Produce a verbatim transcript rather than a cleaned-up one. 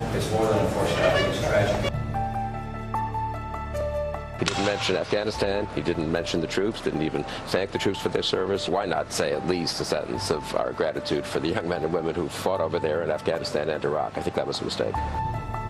It's more than unfortunate, it's tragic. He didn't mention Afghanistan, he didn't mention the troops, didn't even thank the troops for their service. Why not say at least a sentence of our gratitude for the young men and women who fought over there in Afghanistan and Iraq? I think that was a mistake.